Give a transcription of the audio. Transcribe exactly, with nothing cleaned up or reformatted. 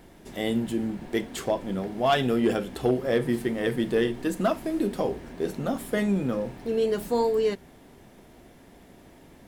engine, big truck, you know, why, you know, you have to tow everything every day? There's nothing to tow. There's nothing, you know. You mean the four-wheel?